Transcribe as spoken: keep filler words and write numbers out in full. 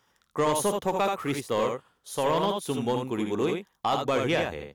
ক্ৰছত থকা খ্ৰীষ্টৰ চৰণত চুম্বন কৰিবলৈ আগবাঢ়ি আহে।